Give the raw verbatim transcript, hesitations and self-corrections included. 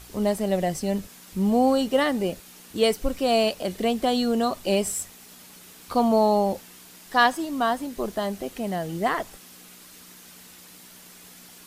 una celebración muy grande, y es porque el treinta y uno es como casi más importante que Navidad.